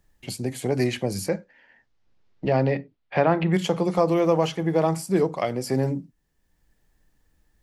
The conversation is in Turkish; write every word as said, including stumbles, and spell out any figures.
içerisindeki süre değişmez ise. Yani herhangi bir çakılı kadroya da başka bir garantisi de yok. Aynı senin